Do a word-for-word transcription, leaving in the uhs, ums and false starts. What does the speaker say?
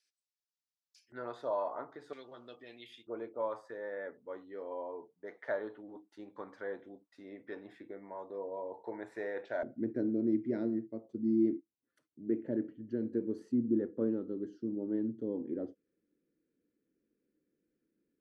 Non lo so, anche solo quando pianifico le cose voglio beccare tutti, incontrare tutti, pianifico in modo come se cioè mettendo nei piani il fatto di beccare più gente possibile e poi noto che sul momento in real